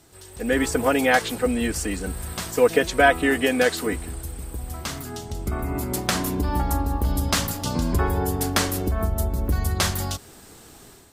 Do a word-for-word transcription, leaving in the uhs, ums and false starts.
and maybe some hunting action from the youth season. So we'll catch you back here again next week.